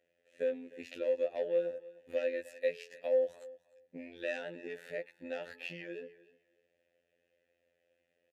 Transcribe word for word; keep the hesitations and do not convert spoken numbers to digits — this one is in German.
Ähm, ich glaube, Aue war jetzt echt auch ein Lerneffekt nach Kiel.